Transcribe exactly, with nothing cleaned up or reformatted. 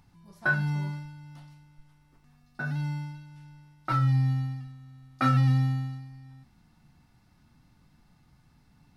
Och sen så